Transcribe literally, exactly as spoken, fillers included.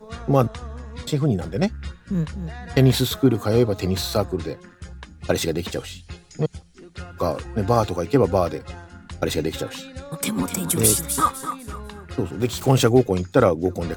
まあシェフになんでね、うんうん、テニススクール通えばテニスサークルで彼氏ができちゃうし、ね、かねバーとか行けばバーで彼氏ができちゃうし、モテモテ女子だ。そうそうで既婚者合コン行ったら合コンで